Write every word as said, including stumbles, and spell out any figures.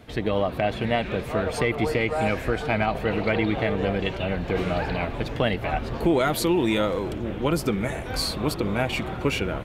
To go a lot faster than that, but for safety's sake, you know, first time out for everybody, we kind of limit it to one hundred thirty miles an hour. It's plenty fast. Cool, absolutely. Uh, what is the max? What's the max you can push it at?